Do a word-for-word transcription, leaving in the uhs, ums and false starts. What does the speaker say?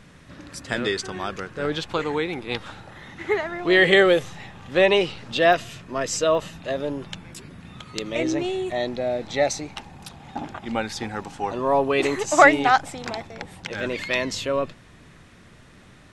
It's ten days till my birthday. Then we just play the waiting game. We are here with Vinny, Jeff, myself, Evan, the amazing, and, and uh, Jesse. You might have seen her before. And we're all waiting to see or not seen my face. If yeah. any fans show up.